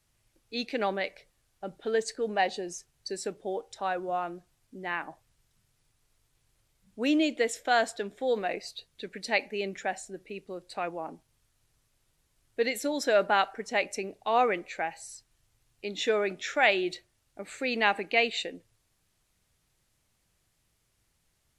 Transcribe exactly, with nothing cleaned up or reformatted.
economic and political measures to support Taiwan now. We need this first and foremost to protect the interests of the people of Taiwan. But it's also about protecting our interests, ensuring trade and free navigation.